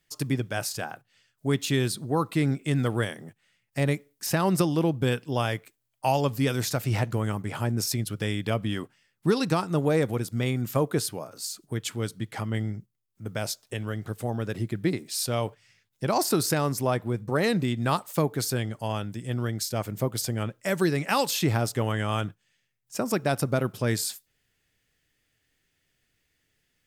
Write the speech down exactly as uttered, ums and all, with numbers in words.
to be the best at, which is working in the ring. And it sounds a little bit like all of the other stuff he had going on behind the scenes with A E W really got in the way of what his main focus was, which was becoming the best in-ring performer that he could be. So it also sounds like with Brandi not focusing on the in-ring stuff and focusing on everything else she has going on, it sounds like that's a better place.